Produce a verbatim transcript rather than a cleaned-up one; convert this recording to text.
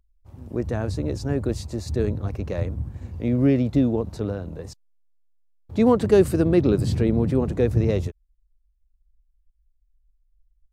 with dowsing. It's no good just doing it like a game. You really do want to learn this. Do you want to go for the middle of the stream or do you want to go for the edge?